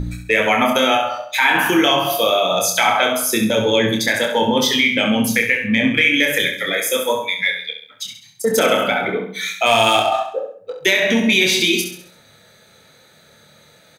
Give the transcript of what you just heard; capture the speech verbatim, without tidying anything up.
They are one of the handful of uh, startups in the world which has a commercially demonstrated membrane-less electrolyzer for green hydrogen production. So it's out of Bangalore. Uh, there are two PhDs.